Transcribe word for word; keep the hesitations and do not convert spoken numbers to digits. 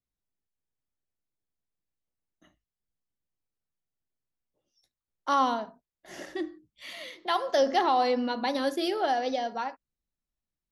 Ờ, đóng từ cái hồi mà bà nhỏ xíu rồi bây giờ bà